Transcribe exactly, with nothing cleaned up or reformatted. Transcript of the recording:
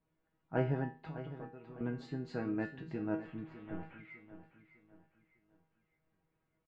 I haven't thought of other women since I met the matron daughter.